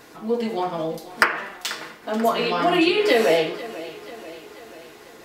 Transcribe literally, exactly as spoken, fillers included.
We'll do one hole. And what are you, what are you doing?